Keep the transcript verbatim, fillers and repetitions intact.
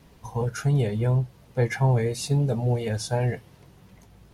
和春野樱被称为新的木叶三忍。